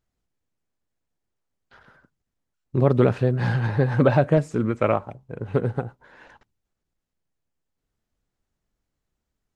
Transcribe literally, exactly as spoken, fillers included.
برضو الافلام. بكسل بصراحه.